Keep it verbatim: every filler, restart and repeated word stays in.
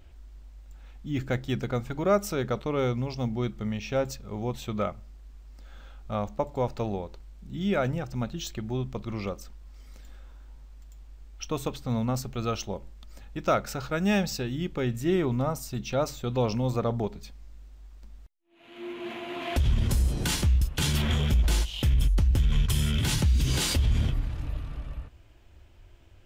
их какие-то конфигурации, которые нужно будет помещать вот сюда, в папку автолод. И они автоматически будут подгружаться. Что, собственно, у нас и произошло. Итак, сохраняемся, и по идее у нас сейчас все должно заработать.